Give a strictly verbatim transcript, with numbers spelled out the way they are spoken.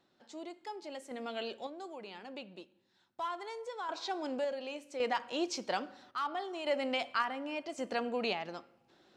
ചുരുക്കം ചില സിനിമകളിൽ ഒന്നുകൂടിയാണ് ബിഗ് ബി. പതിനഞ്ച് വർഷം മുൻപ് റിലീസ് ചെയ്ത ഈ ചിത്രം അമൽ നീരദിന്റെ അരങ്ങേറ്റ ചിത്രം കൂടിയായിരുന്നു.